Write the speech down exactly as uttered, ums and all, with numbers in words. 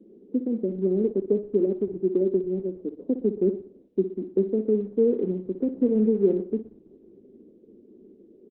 Tout intervient, au poste là que vous aider à devenir votre propre coach. Je suis Esther Qualité et dans ce quatre-vingt-deuxième épisode.